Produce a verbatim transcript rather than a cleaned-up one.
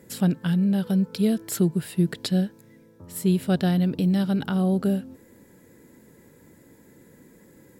von anderen dir zugefügte, sieh vor deinem inneren Auge